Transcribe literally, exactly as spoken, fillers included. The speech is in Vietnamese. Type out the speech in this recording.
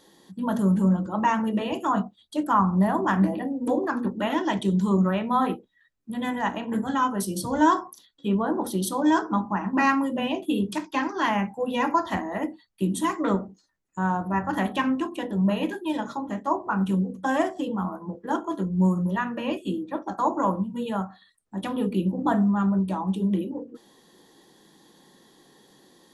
nhưng mà thường thường là cỡ ba mươi bé thôi, chứ còn nếu mà để đến bốn năm mươi bé là trường thường rồi em ơi. Cho nên là em đừng có lo về sĩ số lớp. Thì với một sĩ số lớp mà khoảng ba mươi bé thì chắc chắn là cô giáo có thể kiểm soát được à, và có thể chăm chút cho từng bé. Tất nhiên là không thể tốt bằng trường quốc tế, khi mà một lớp có từ mười, mười lăm bé thì rất là tốt rồi. Nhưng bây giờ trong điều kiện của mình mà mình chọn trường điểm